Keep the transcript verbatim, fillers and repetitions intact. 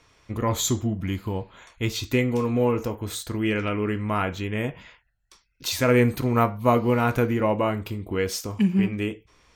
grosso pubblico e ci tengono molto a costruire la loro immagine, ci sarà dentro una vagonata di roba anche in questo, mm-hmm. quindi